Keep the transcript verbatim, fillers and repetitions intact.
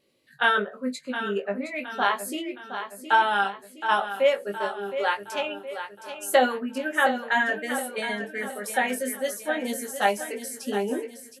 Um, which could um, be a very classy, classy uh, outfit with a little black tank. So we do have uh, this in three or four sizes. This one is a size sixteen.